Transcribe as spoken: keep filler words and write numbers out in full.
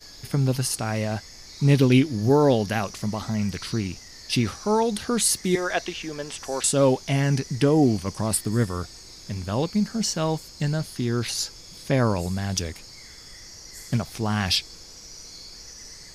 from the Vastaya, Nidalee whirled out from behind the tree. She hurled her spear at the human's torso and dove across the river, enveloping herself in a fierce, feral magic. In a flash,